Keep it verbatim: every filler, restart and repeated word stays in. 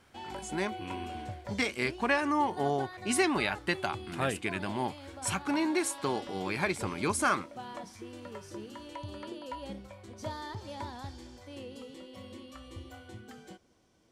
ですね。うん、でこれあの以前もやってたんですけれども、はい、昨年ですとやはりその予算